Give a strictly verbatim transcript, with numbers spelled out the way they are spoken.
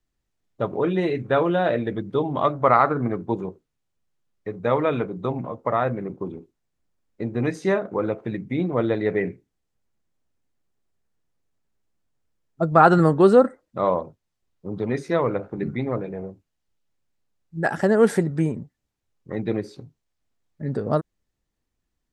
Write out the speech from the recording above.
طب قول لي الدولة اللي بتضم أكبر عدد من الجزر. الدولة اللي بتضم أكبر عدد من الجزر. إندونيسيا ولا الفلبين ولا اليابان؟ اكبر عدد من الجزر. اه. إندونيسيا ولا الفلبين ولا اليابان؟ لا، خلينا نقول فiliبين. إندونيسيا. انت